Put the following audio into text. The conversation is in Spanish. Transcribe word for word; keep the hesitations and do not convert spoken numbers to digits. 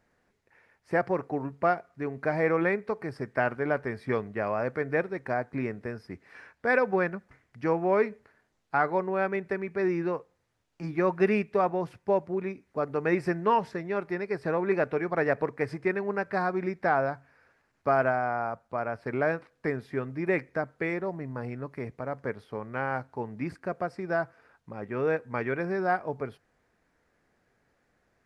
sea por culpa de un cajero lento que se tarde la atención. Ya va a depender de cada cliente en sí. Pero bueno, yo voy, hago nuevamente mi pedido y yo grito a voz populi cuando me dicen, no, señor, tiene que ser obligatorio para allá, porque si tienen una caja habilitada para, para hacer la atención directa, pero me imagino que es para personas con discapacidad, mayor de- mayores de edad o personas